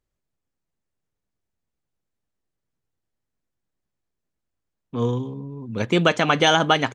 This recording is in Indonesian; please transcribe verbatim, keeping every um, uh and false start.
Oh, berarti baca majalah banyak